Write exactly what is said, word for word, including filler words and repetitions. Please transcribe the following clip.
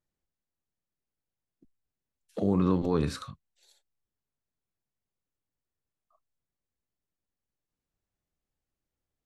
オールドボーイですか？